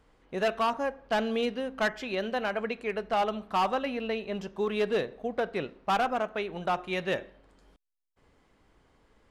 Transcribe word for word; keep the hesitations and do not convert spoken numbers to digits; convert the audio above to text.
இதற்காக தன் மீது கட்சி எந்த நடவடிக்கை எடுத்தாலும் கவலை இல்லை என்று கூறியது கூட்டத்தில் பரபரப்பை உண்டாக்கியது.